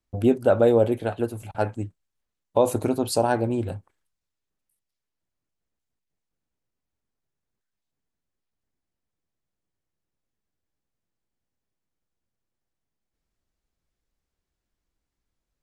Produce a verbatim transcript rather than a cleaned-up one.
بيبدأ بقى يوريك رحلته في الحد دي. هو فكرته بصراحة جميلة.